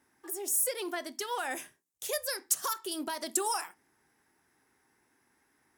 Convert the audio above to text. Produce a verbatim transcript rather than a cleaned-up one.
Dogs are sitting by the door. Kids are talking by the door.